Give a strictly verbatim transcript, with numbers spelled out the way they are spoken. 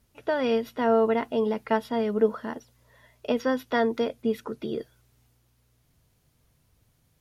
El efecto de esta obra en la caza de brujas es bastante discutido.